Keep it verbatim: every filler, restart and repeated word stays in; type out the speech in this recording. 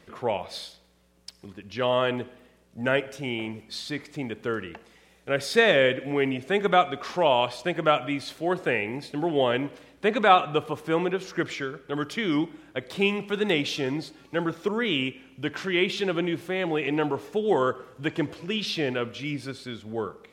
the cross. We looked at John nineteen, sixteen to thirty. And I said, when you think about the cross, think about these four things. Number one, think about the fulfillment of Scripture. Number two, a king for the nations. Number three, the creation of a new family. And number four, the completion of Jesus' work.